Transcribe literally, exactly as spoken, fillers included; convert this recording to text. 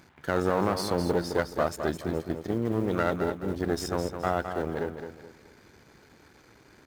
Casal na sombra se afasta de uma vitrine iluminada em direção à câmera.